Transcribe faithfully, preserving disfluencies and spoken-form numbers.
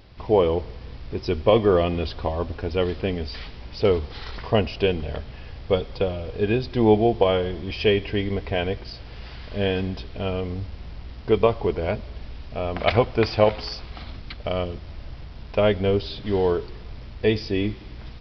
coil. It's a bugger on this car because everything is so crunched in there. But uh, it is doable by Shade Tree Mechanics, and um, good luck with that. Um, I hope this helps uh, diagnose your A C